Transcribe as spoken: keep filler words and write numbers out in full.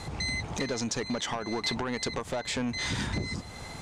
It doesn't take much hard work to bring it to perfection.